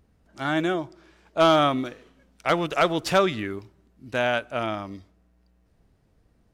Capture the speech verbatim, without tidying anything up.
I know. Um, I will I will tell you that um,